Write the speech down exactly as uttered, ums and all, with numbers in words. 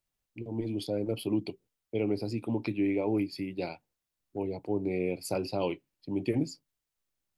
Lo mismo, está en absoluto, pero no es así como que yo diga, uy, sí, ya voy a poner salsa hoy, ¿sí me entiendes?